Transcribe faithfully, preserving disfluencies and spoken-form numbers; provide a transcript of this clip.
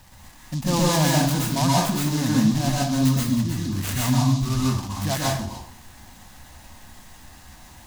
Until then, this market leader and have nothing to do with John Jackal.